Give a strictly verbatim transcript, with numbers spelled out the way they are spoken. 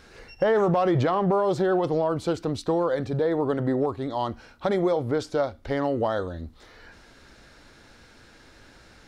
Hey everybody, John Burroughs here with Alarm System Store, and today we're going to be working on Honeywell Vista panel wiring.